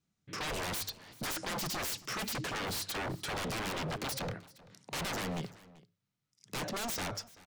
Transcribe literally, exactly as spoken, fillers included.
project, this quantity is pretty close to, to the demand of the customer. What does that mean? That means that